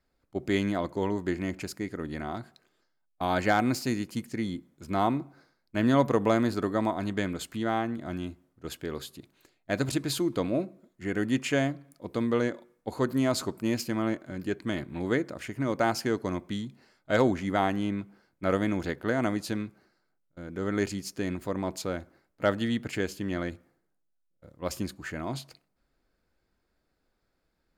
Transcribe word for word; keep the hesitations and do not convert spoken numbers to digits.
popíjení alkoholu v běžných českých rodinách. A žádné z těch dětí, které znám, nemělo problémy s drogama ani během dospívání, ani v dospělosti. Já to připisuju tomu, že rodiče o tom byli ochotní a schopni s těmi dětmi mluvit a všechny otázky o konopí a jeho užíváním na rovinu řekli a navíc jim dovedli říct ty informace pravdivý, protože s tím měli vlastní zkušenost.